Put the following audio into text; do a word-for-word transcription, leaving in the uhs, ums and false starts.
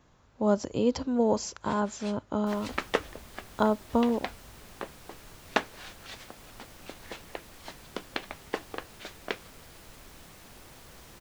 Was it moss as a, a bow?